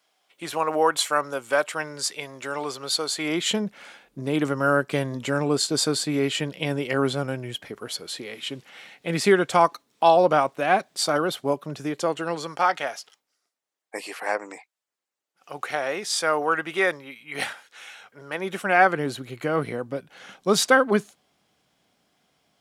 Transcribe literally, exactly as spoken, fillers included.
He's won awards from the Veterans in Journalism Association, Native American Journalist Association, and the Arizona Newspaper Association. And he's here to talk all about that. Cyrus, welcome to the Attell Journalism Podcast. Thank you for having me. Okay, so where to begin? You, you have many different avenues we could go here, but let's start with